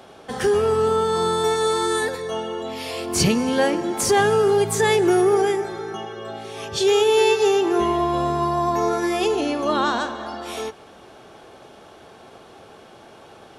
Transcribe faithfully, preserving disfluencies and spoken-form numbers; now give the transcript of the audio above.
情侶早擠滿意外話。